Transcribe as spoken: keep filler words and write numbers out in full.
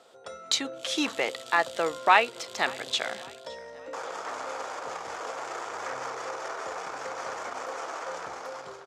to keep it at the right temperature.